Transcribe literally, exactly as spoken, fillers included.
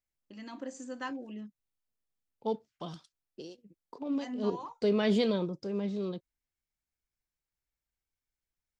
Ele não precisa da agulha. Opa! E como é? É Eu no... tô imaginando, tô imaginando aqui.